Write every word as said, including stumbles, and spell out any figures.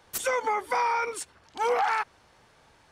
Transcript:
Super fans!